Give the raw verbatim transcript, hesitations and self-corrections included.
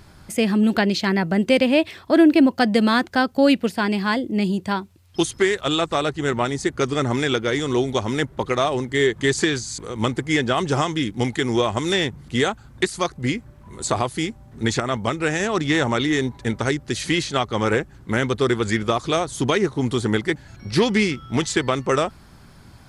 से हमलों का निशाना बनते रहे और उनके मुकद्दमात का कोई पुरसाने हाल नहीं था। उस पे अल्लाह ताला की मेहरबानी से कदगन हमने लगाई, उन लोगों को हमने पकड़ा, उनके केसेस मंतकी अंजाम जहां भी मुमकिन हुआ हमने किया। इस वक्त भी सहाफ़ी निशाना बन रहे हैं और ये हमारे लिए इंतहाई तशवीशनाक अमर है। मैं बतौर वज़ीर दाखिला सूबाई हुकूमतों से मिलकर जो भी मुझसे बन पड़ा